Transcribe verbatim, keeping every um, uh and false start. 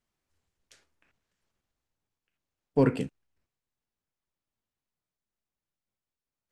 ¿Por qué?